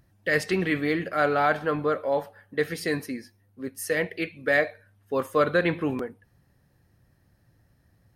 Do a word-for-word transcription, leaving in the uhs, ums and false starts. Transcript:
Testing revealed a large number of deficiencies, which sent it back for further improvement.